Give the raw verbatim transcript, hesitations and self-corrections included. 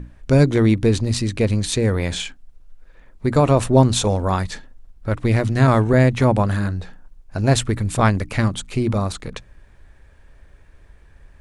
Burglary business is getting serious. We got off once all right, but we have now a rare job on hand, unless we can find the Count's key basket.